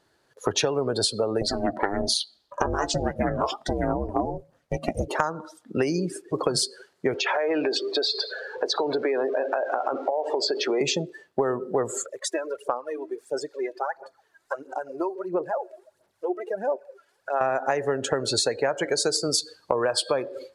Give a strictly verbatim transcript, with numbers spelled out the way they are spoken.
For children with disabilities and their parents, imagine that you're locked in your own home. You can't leave because your child is just, it's going to be a, a, a, an awful situation where, where extended family will be physically attacked and, and nobody will help. Nobody can help. Uh, either in terms of psychiatric assistance or respite